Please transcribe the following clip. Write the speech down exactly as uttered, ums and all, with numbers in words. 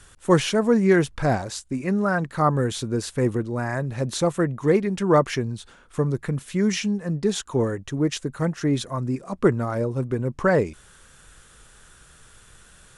For several years past, the inland commerce of this favored land had suffered great interruptions from the confusion and discord to which the countries on the Upper Nile have been a prey.